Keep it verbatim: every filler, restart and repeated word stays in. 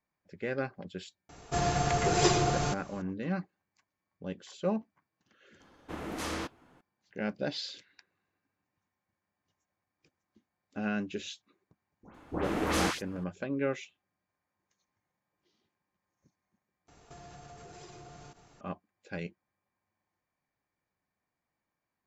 together. I'll just put that on there, like so. Grab this and just rub it back in with my fingers. Up tight.